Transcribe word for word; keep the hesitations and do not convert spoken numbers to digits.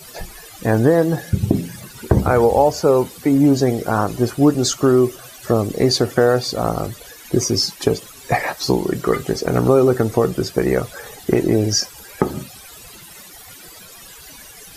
And then I will also be using uh, this wooden screw from Acer Ferris. Uh, this is just absolutely gorgeous, and I'm really looking forward to this video. It is